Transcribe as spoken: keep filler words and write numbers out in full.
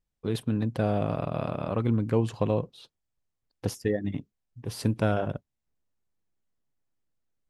واسم ان انت راجل متجوز وخلاص. بس يعني بس انت